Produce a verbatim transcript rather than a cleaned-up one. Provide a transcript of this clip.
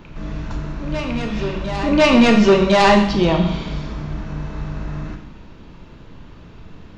У меня нет занятия. У меня нет занятия.